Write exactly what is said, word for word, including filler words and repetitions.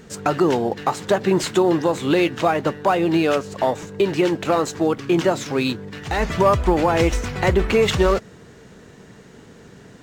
Ago, a stepping stone was laid by the pioneers of Indian transport industry. Aqua provides educational